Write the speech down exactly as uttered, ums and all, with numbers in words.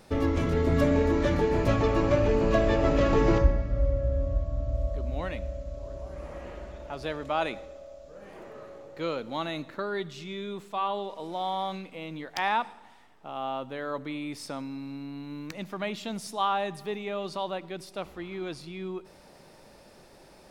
Good morning. How's everybody? Good. Want to encourage you, follow along in your app. Uh, there will be some information, slides, videos, all that good stuff for you as you